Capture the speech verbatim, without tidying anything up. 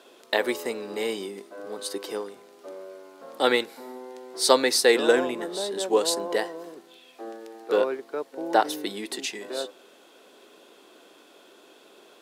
Everything near you wants to kill you. I mean, some may say loneliness is worse than death, but that's for you to choose.